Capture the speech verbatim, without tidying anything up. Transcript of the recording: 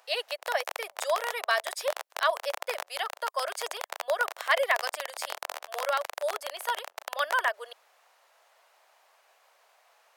ଏ ଗୀତ ଏତେ ଜୋରରେ ବାଜୁଛି ଆଉ ଏତେ ବିରକ୍ତ କରୁଛି ଯେ ମୋର ଭାରି ରାଗ ଚିଡୁଛି। ମୋର ଆଉ କୋଉ ଜିନିଷରେ ମନ ଲାଗୁନି।